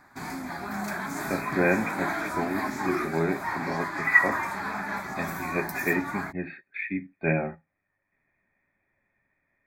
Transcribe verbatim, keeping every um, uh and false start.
The friend had told the boy about the shop, and he had taken his sheep there.